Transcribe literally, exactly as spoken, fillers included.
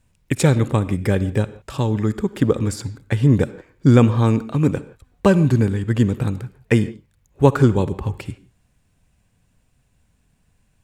ꯏꯆꯥꯅꯨꯄꯥꯒꯤ ꯒꯥꯔꯤꯗ ꯊꯥꯎ ꯂꯣꯏꯊꯣꯛꯈꯤꯕ ꯑꯃꯁꯨꯡ ꯑꯍꯤꯡꯗ ꯂꯝꯍꯥꯡ ꯑꯃꯗ ꯄꯟꯗꯨꯅ ꯂꯩꯕꯒꯤ ꯃꯇꯥꯡꯗ ꯑꯩ ꯋꯥꯈꯜ ꯋꯥꯕ ꯐꯥꯎꯈꯤ꯫